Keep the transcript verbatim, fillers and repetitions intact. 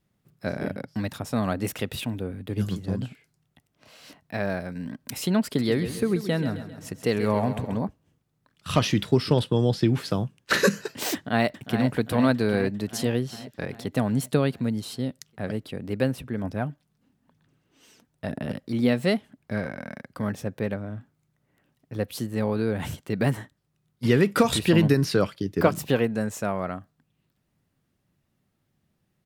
Heu, Oui, on mettra ça dans la description de de bien l'épisode. entendu. Hem, sinon, ce qu'il y a eu ce week-end, c'était le grand tournoi. Ah, je suis trop chaud en ce moment, c'est ouf ça, hein. Ouais, qui est donc le tournoi de de Thierry, heu, qui était en historique modifié avec, heu, des bans supplémentaires. Heu, il y avait, heu, comment elle s'appelle, heu, la petite zéro deux là qui était ban. Il y avait Core J'ai plus son Spirit nom. Dancer qui était là. Court Spirit Dancer, voilà.